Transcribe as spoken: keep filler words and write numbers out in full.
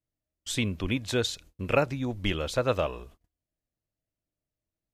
Sintonitzes Ràdio Vilassar de Dalt.